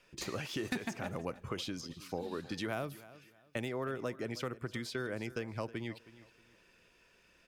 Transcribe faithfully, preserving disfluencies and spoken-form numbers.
Like it, it's kind of what pushes you forward. Did you have any order, like any sort of producer, anything helping you?